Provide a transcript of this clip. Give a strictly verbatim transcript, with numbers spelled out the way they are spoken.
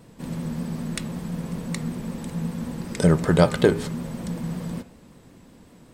that are productive.